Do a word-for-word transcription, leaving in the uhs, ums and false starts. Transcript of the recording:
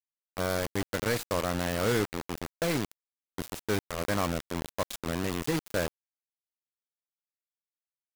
kõik on restorane ja ööklubusid täis, mis siis töötavad enam ja kaks tuhat nelikümmend seitse.